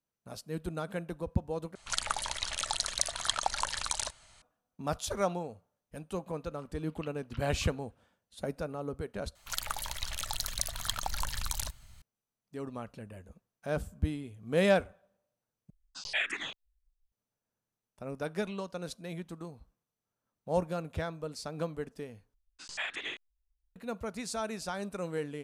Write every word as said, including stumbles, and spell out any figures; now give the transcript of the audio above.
నా స్నేహితుడు నాకంటే గొప్ప బోధకుడు. మత్సరము, ఎంతో కొంత నాకు తెలియకుండానే ద్వేషము సైతాన్ నాలో పెట్టేస్తా. దేవుడు మాట్లాడాడు. ఎఫ్బి మేయర్ తనకు దగ్గరలో తన స్నేహితుడు మోర్గాన్ క్యాంబెల్ సంఘం పెడితే ప్రతిసారి సాయంత్రం వెళ్ళి